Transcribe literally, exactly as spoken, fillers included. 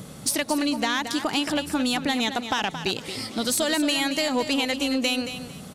Nuestra comunidad que eigenlijk van minha planeta para P. Não solamente hopi gente tem